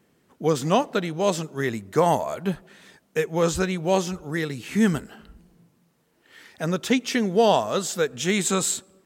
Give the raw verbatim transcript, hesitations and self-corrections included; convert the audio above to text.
was not that he wasn't really God, it was that he wasn't really human. And the teaching was that Jesus